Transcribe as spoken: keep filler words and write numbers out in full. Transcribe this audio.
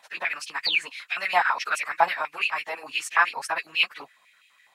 V pripravenosti na krízy, pandémia a očkovacia kampaň boli aj tému jej správy o stave únie, ktorú